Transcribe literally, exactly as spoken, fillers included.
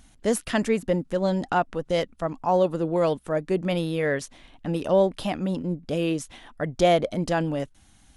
This country's been filling up with it from all over the world for a good many years, and the old camp meeting days are dead and done with.